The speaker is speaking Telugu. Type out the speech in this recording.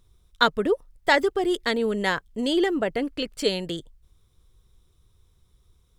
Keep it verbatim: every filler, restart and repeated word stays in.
అప్పుడు తదుపరి అని ఉన్న నీలం బటన్ క్లిక్ చేయండి.